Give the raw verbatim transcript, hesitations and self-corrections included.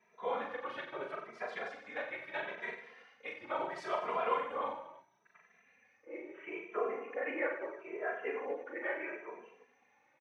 con este proyecto de fertilización asistida que finalmente estimamos que se va a aprobar hoy, ¿no? Eh, sí, todo indicaría porque hacemos un plenario de comisión.